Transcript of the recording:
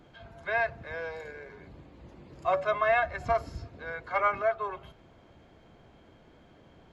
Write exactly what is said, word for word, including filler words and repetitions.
ve e, atamaya esas e, kararlar doğrultusunda